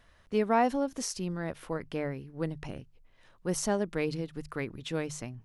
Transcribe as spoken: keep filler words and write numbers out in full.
The arrival of the steamer at Fort Garry, Winnipeg, was celebrated with great rejoicing.